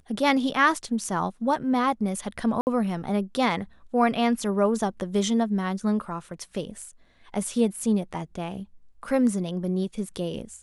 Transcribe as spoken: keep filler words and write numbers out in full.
Again he asked himself what madness had come over him, and again for an answer rose up the vision of Magdalen Crawford's face, as he had seen it that day, crimsoning beneath his gaze.